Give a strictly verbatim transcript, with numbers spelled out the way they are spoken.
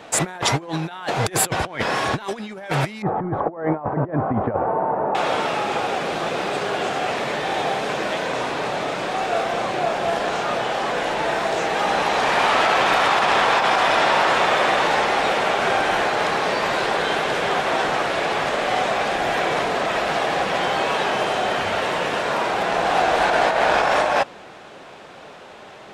This match will not disappoint. Not when you have these two squaring off against each other.